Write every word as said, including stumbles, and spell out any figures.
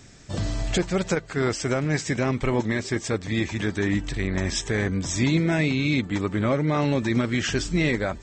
Četvrtak, sedamnaesti dan prvog mjeseca dvije hiljade trinaeste. Zima i bilo bi normalno da ima više snijega.